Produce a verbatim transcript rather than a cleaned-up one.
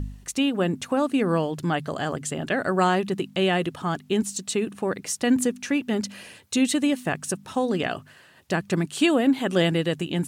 when twelve-year-old Michael Alexander arrived at the A I DuPont Institute for extensive treatment due to the effects of polio. Doctor McEwen had landed at the institute